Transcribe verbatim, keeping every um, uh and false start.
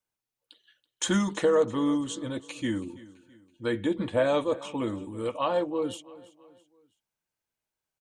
Two caribous in a queue. They didn't have a clue that I was